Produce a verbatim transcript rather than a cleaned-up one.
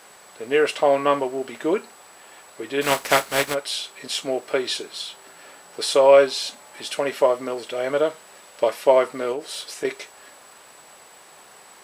The nearest hole number will be good. We do not cut magnets in small pieces. The size is twenty-five mils diameter by five mils thick